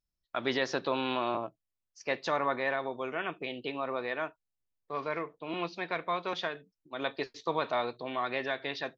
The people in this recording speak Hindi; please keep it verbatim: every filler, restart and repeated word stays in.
अभी जैसे तुम स्केच और वगैरह वो बोल रहे हो ना, पेंटिंग और वगैरह, तो अगर तुम उसमें कर पाओ तो शायद, मतलब किसको पता, तुम आगे जाके शायद